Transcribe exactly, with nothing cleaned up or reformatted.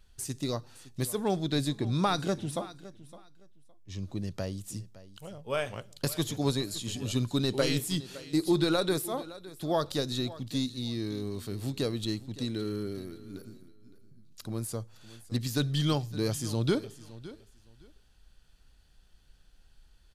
et cetera. Mais simplement pour te dire que malgré tout ça, je ne connais pas Haïti. Ouais. ouais. Est-ce que tu comprends? Je, je ne connais pas oui. Haïti. Et au-delà de ça, toi qui as déjà écouté, et, euh, enfin vous qui avez déjà écouté le, le comment ça, l'épisode bilan de la saison deux,